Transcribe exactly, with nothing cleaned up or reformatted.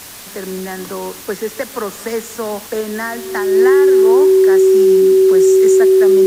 terminando pues este proceso penal tan largo, casi pues exactamente